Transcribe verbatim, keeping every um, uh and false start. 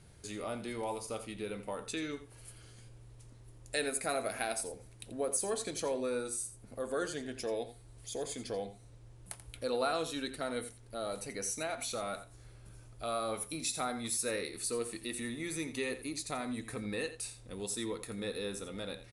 You undo all the stuff you did in part two, and it's kind of a hassle. What source control is, or version control, source control, it allows you to kind of uh, take a snapshot of each time you save. So if, if you're using Git, each time you commit, and we'll see what commit is in a minute,